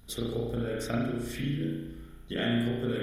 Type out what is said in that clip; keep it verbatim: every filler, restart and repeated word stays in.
zur Gruppe der Xanthophile, die eine Gruppe der